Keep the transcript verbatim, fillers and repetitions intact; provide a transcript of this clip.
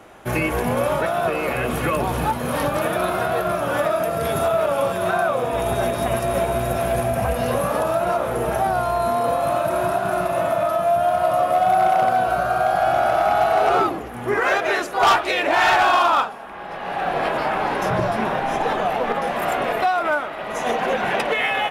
Deep, Rixie, and go. Rip his fucking head off!